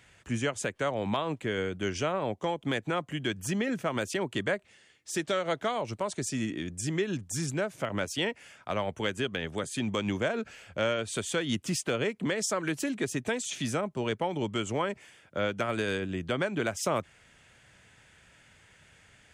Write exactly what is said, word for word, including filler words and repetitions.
Plusieurs secteurs ont manque de gens. On compte maintenant plus de dix mille pharmaciens au Québec. C'est un record. Je pense que c'est dix mille dix-neuf pharmaciens. Alors, on pourrait dire, ben voici une bonne nouvelle. Euh, ce seuil est historique, mais semble-t-il que c'est insuffisant pour répondre aux besoins euh, dans le, les domaines de la santé.